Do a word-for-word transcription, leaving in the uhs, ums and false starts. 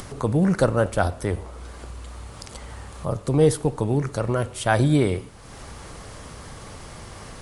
कबूल करना चाहते हो और तुम्हें इसको कबूल करना चाहिए,